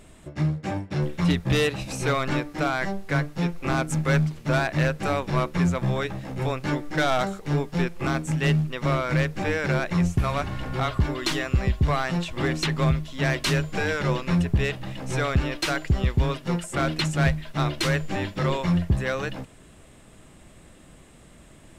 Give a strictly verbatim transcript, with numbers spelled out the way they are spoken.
Теперь все не так, как пятнадцать бет до этого. Призовой фонд в руках у пятнадцатилетнего рэпера. И снова охуенный панч. Вы все гомки, я гетеро. Но теперь все не так, не воздух сотрясай, а бэт и бро делать.